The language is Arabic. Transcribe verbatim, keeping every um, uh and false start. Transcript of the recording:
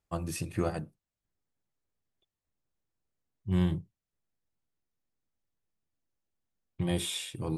مهندسين في واحد. امم. ماشي والله.